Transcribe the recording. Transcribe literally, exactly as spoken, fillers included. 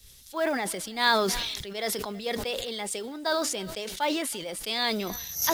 fueron asesinados. Rivera se convierte en la segunda docente fallecida este año.